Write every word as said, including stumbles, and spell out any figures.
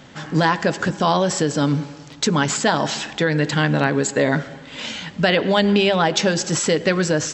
lack of Catholicism to myself during the time that I was there. But at one meal, I chose to sit. There was a